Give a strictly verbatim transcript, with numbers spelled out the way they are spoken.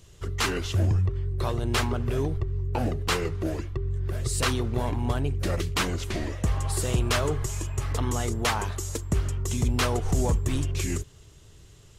But guess what? Calling on my dude, I'm a bad boy. Say you want money, gotta dance for it. Say no, I'm like why? Do you know who I be? Kid.